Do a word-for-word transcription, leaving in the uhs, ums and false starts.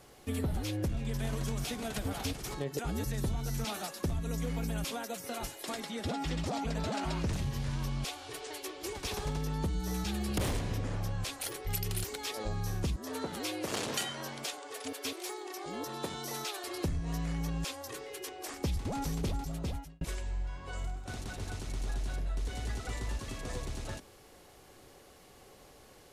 राज्य से स्वागत रहा पागलों के ऊपर मेरा स्वैग अफसरा फाइव जी